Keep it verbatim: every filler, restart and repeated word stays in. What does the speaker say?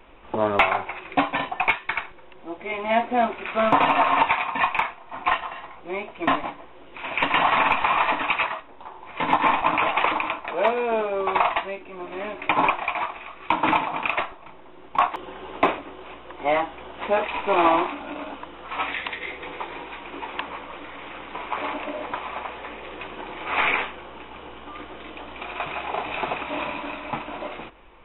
Going along. Okay, now comes the fun. Making it. Whoa, making a mess. Half cup salt.